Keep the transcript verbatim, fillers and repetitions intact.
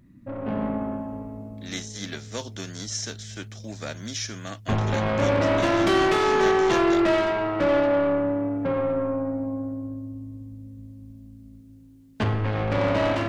Les îles Vordonis se trouvent à mi-chemin entre la côte et l'île Dinariada.